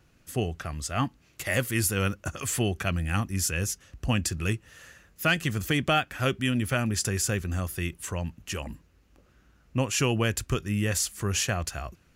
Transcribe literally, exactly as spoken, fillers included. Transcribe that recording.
four comes out. Kev, is there a four coming out? He says, pointedly. Thank you for the feedback. Hope you and your family stay safe and healthy, from John. Not sure where to put the yes for a shout-out.